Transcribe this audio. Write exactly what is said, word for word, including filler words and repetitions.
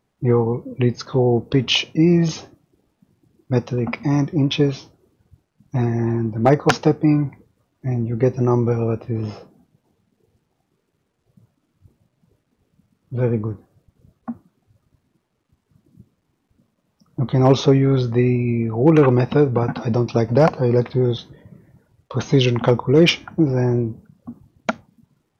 your lead screw pitch is, metric and inches, and the micro stepping, and you get a number that is very good. You can also use the ruler method, but I don't like that. I like to use precision calculations, and